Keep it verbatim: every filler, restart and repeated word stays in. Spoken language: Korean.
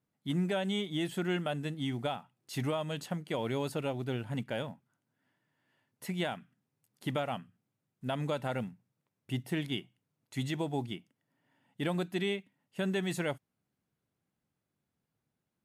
인간이 예술을 만든 이유가 지루함을 참기 어려워서라고들 하니까요. 특이함, 기발함, 남과 다름, 비틀기, 뒤집어보기 이런 것들이 현대미술의